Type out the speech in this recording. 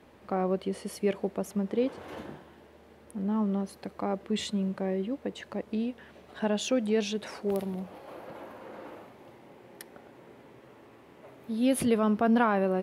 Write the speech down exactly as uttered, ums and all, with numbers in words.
Такая вот, если сверху посмотреть, она у нас такая пышненькая юбочка и хорошо держит форму. Если вам понравилось